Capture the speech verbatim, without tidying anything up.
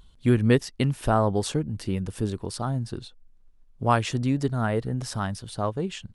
You admit infallible certainty in the physical sciences. Why should you deny it in the science of salvation?